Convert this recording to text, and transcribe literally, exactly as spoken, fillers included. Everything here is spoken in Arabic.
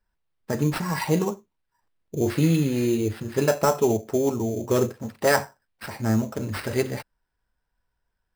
فدي مساحة حلوة، وفي في الفيلا بتاعته بول وجاردن وبتاع، فاحنا ممكن نستغل